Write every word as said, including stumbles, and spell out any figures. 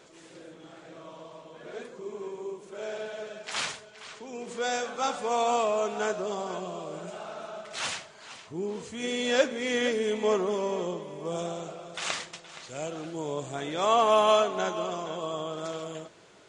کوفه وفا ندارد، کوفی بی مروت شرم و حیا ندارد.